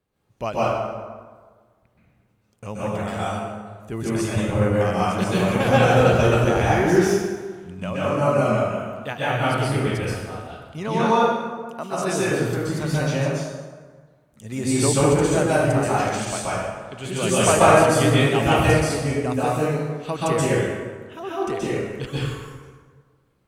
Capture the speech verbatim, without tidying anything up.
But, but oh my, oh my God. God, there was, there was anywhere where obviously like the Packers. No, no, no, no, no. Yeah, yeah I'm just going to be about that. You know, you know what? I'm going to say there's a fifty percent chance. And he is so pissed at that entire fight. Just like fight. You did nothing. You did nothing. How dare you? How dare you?